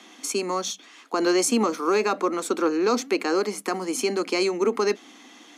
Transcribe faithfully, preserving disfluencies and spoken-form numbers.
Decimos, cuando decimos ruega por nosotros los pecadores, estamos diciendo que hay un grupo de